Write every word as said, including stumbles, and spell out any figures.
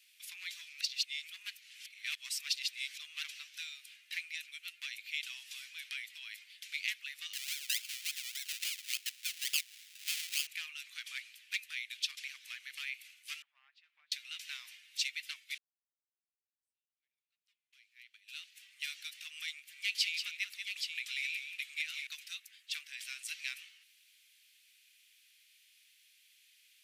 Phong anh hùng của Smashny năm năm tư, thanh niên Nguyễn Văn Bảy khi đó mới mười bảy tuổi, bị ép lấy vợ. Cao lớn khỏe mạnh, anh Bảy được chọn đi học lái máy bay. Văn hóa chưa qua trường lớp nào, chỉ biết đọc viết. bảy ngày bảy lớp, nhờ cực thông minh, nhanh trí và tiếp thu đủ định lý, định nghĩa, công thức trong thời gian rất ngắn.